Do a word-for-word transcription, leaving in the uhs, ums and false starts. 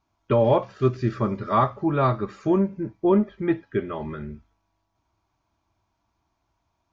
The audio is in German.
Dort wird sie von Dracula gefunden und mitgenommen.